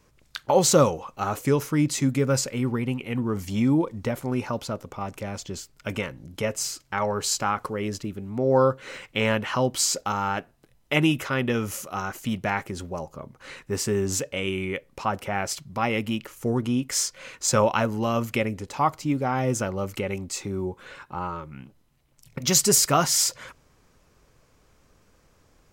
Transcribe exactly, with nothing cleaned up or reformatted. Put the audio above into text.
Also, uh, feel free to give us a rating and review. Definitely helps out the podcast. Just, again, gets our stock raised even more and helps uh, any kind of uh, feedback is welcome. This is a podcast by a geek for geeks. So I love getting to talk to you guys. I love getting to um, just discuss